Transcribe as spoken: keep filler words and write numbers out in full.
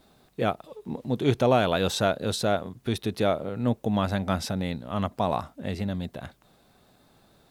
Ja, mutta yhtä lailla, jos sä, jos sä pystyt ja nukkumaan sen kanssa, niin anna palaa, ei siinä mitään.